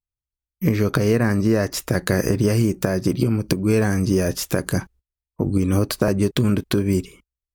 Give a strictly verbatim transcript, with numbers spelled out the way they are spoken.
Enjoka y'erangi ya kitaka eri ah'itaagi ry'omuti gw'erangi ya kitaka ogwineho otutaagi otundi tubiri.